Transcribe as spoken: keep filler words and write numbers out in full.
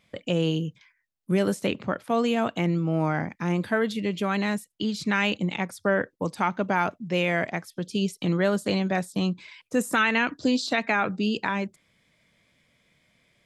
a real estate portfolio, and more. I encourage you to join us. Each night, an expert will talk about their expertise in real estate investing. To sign up, please check out bit.